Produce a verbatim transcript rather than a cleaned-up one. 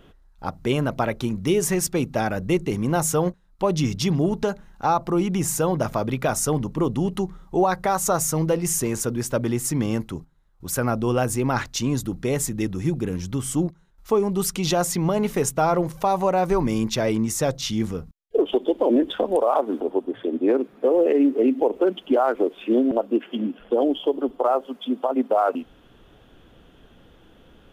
A pena para quem desrespeitar a determinação pode ir de multa à proibição da fabricação do produto ou à cassação da licença do estabelecimento. O senador Lazier Martins, do P S D do Rio Grande do Sul, foi um dos que já se manifestaram favoravelmente à iniciativa. Eu sou totalmente favorável, eu vou defender. Então é, é importante que haja, assim, uma definição sobre o prazo de validade.